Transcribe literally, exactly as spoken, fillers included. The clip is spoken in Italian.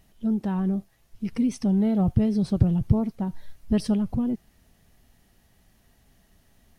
Lontano, il Cristo nero appeso sopra la porta verso la quale